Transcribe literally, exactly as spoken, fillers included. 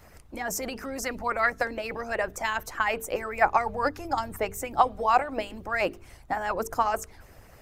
Now, city crews in Port Arthur neighborhood of Taft Heights area are working on fixing a water main break. Now, that was caused